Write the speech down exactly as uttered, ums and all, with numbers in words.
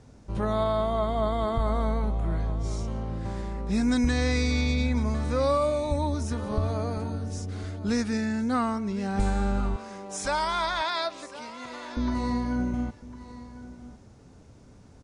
Progress in the name of those of us living on the outside looking in.